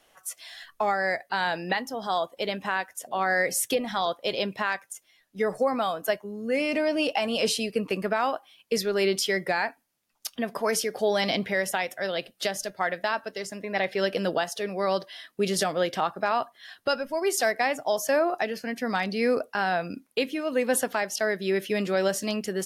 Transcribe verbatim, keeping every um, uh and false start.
our um, mental health. It impacts our skin health. It impacts your hormones. Like literally any issue you can think about is related to your gut. And of course, your colon and parasites are like just a part of that. But there's something that I feel like in the Western world, we just don't really talk about. But before we start, guys, also, I just wanted to remind you, um, if you will leave us a five-star review, if you enjoy listening to this